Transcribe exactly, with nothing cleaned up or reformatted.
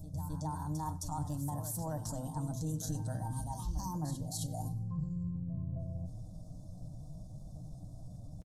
You don't, I'm not talking metaphorically. I'm a beekeeper and I got hammered yesterday.